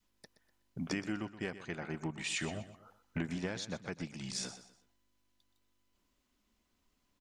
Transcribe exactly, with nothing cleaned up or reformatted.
Développé après la Révolution, le village n'a pas d'église.